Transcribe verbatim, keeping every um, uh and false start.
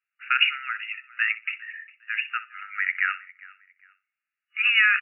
Professional, or do you think there's something way to go? See ya!